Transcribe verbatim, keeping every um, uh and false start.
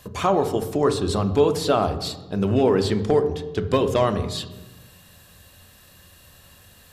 Powerful forces on both sides, and the war is important to both armies.